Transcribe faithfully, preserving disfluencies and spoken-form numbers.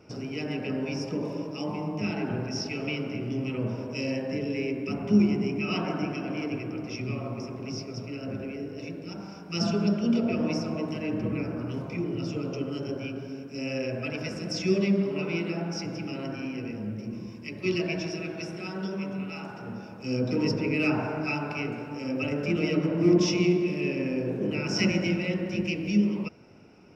Negli anni abbiamo visto aumentare progressivamente il numero eh, delle pattuglie, dei cavalli e dei cavalieri che partecipavano a questa bellissima sfilata per le vie della città, ma soprattutto abbiamo visto aumentare il programma, non più una sola giornata di eh, manifestazione, ma una vera settimana di eventi. È quella che ci sarà quest'anno e tra l'altro, eh, come spiegherà anche eh, Valentino Iacobucci, eh, una serie di eventi che vivono